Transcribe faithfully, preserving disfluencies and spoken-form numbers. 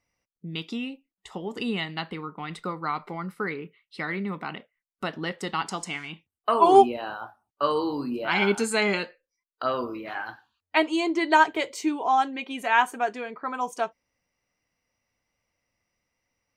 Mickey told Ian that they were going to go rob Born Free. He already knew about it, but Lip did not tell Tammy. Oh, oh. yeah. Oh, yeah. I hate to say it. Oh, yeah. And Ian did not get too on Mickey's ass about doing criminal stuff.